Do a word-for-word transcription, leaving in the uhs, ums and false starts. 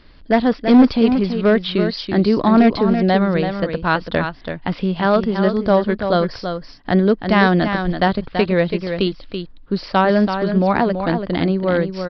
Let us Let imitate, imitate his virtues, virtues and do honour to his memory, said the pastor, pastor, as he held his little daughter close, close and looked and down, looked down at the pathetic figure at his feet, feet whose silence was more eloquent than any words.